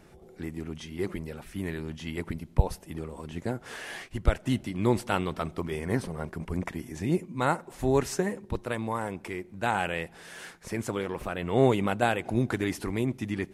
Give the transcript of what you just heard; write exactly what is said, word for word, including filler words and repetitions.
le ideologie, quindi alla fine le ideologie, quindi post-ideologica. I partiti non stanno tanto bene, sono anche un po' in crisi, ma forse potremmo anche dare, senza volerlo fare noi, ma dare comunque degli strumenti di lettura